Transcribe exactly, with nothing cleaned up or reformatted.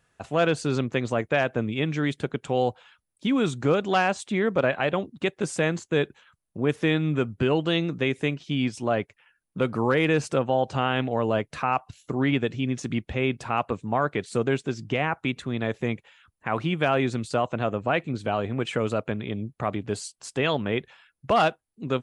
athleticism, things like that. Then the injuries took a toll. He was good last year, but I, I don't get the sense that within the building, they think he's like the greatest of all time or like top three, that he needs to be paid top of market. So there's this gap between, I think, how he values himself and how the Vikings value him, which shows up in, in probably this stalemate. But the